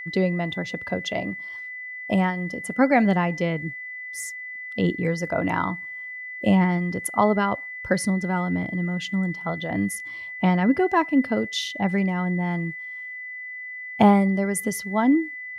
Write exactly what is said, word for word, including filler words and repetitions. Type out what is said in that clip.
doing mentorship coaching. And it's a program that I did eight years ago now. And it's all about personal development and emotional intelligence. And I would go back and coach every now and then. And there was this one